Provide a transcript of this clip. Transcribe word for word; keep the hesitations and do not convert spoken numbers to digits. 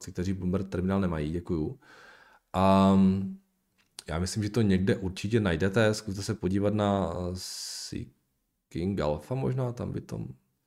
kteří Bloomberg terminál nemají, děkuju. A já myslím, že to někde určitě najdete, zkuste se podívat na Seeking Alpha možná, tam by to